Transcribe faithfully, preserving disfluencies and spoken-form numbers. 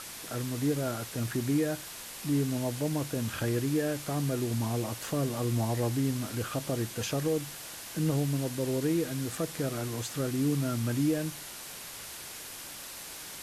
المديرة التنفيذية لمنظمة خيرية تعمل مع الأطفال المعرضين لخطر التشرد، إنه من الضروري أن يفكر الأستراليون مليا